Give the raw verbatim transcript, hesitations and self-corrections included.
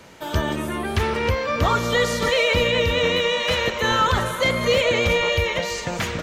Можешь ли